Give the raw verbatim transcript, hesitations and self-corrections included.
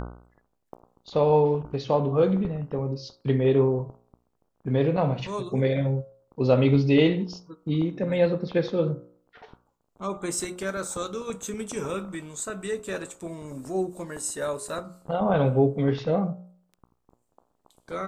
Só o pessoal do rugby, né? Então eles primeiro. Primeiro não, mas Ô, tipo, lou- comeram os amigos deles e também as outras pessoas, né? ah, eu pensei que era só do time de rugby, não sabia que era tipo um voo comercial, sabe? Não, era um voo comercial.